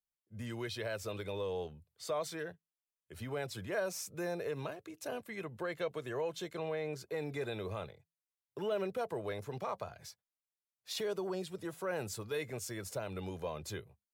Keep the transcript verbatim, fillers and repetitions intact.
Do you wish you had something a little saucier? If you answered yes, then it might be time for you to break up with your old chicken wings and get a new honey. Lemon pepper wing from Popeyes. Share the wings with your friends so they can see it's time to move on too.